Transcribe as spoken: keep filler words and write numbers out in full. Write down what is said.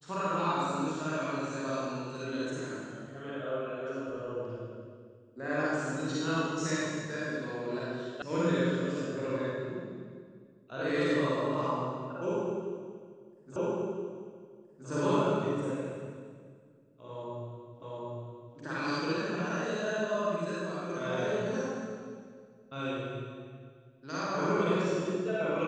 نتفرج بقى على الظل اشتغل عامل ازاي بعد ما النقطة دي بقت سحابة. جامد قوي ده، لازم نجربه ده. لا لا، السندوتش ده مسافر مسافر لو ما اقولكش. قول لي يا باشا، قول لي هنجرب ايه. عارف يا اسطى ايه؟ مطعم زبوق؟ زبوق. هو زبق بيتزا. اه. اه. بتاع المأكولات الحرارية ده، اللي هو بيتزات ومأكولات حرارية ايوه. وكده. ايوه. لا لا، هو بيعمل بيتزا، بيعملها